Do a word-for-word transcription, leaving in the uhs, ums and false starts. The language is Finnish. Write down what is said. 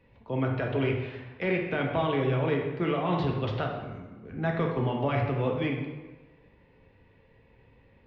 Kommentteja tuli erittäin paljon ja oli kyllä ansiokasta näkökulman vaihtoa hyvin